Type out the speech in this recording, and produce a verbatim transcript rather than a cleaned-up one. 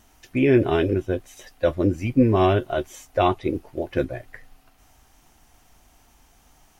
Spielen eingesetzt, davon siebenmal als Starting Quarterback.